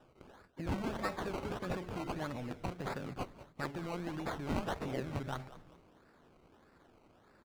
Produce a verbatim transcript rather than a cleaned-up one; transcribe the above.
And then we have the specific Patreon-only episodes, like the one released last year with